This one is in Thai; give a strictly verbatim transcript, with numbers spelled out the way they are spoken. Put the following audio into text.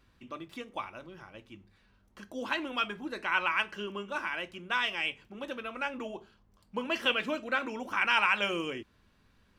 ตอนนี้เที่ยงกว่าแล้วไม่หาอะไรกินคือกูให้มึงมาเป็นผู้จัดการร้านคือมึงก็หาอะไรกินได้ไงมึงไม่จำเป็นต้องมานั่งดูมึงไม่เคยมาช่วยกูนั่งดูลูกค้าหน้าร้านเลย